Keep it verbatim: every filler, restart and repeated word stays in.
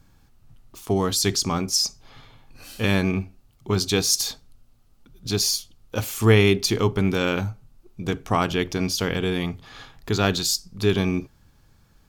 for six months and was just just afraid to open the the project and start editing because I just didn't